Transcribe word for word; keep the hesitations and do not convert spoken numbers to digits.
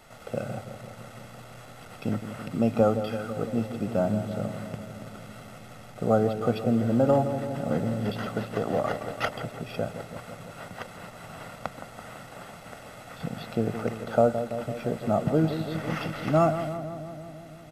uh, can make out what needs to be done. So the wire is pushed into the middle, and we're going to just twist it wide, twist it shut. So just give it a quick tug, make sure it's not loose, which it's not.